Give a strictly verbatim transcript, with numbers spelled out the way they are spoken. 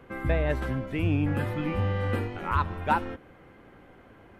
fast and dangerously. I've got